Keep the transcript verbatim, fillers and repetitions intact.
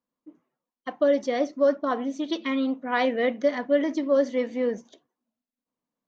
Apologized both publicly and in private, the apology was refused.